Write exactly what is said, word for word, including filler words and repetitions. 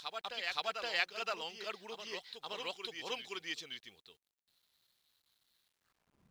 খাবারটা খাবারটা এক গাদা লঙ্কার গুঁড়ো দিয়ে আমার রক্ত গরম করে দিয়েছেন রীতিমতো।